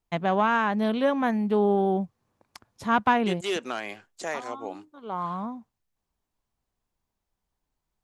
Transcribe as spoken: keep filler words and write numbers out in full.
แปลว่าเนื้อเรื่องมันดูช้าไปหรือยืดยืดหน่อยใช่อ๋อครับผมเหรอ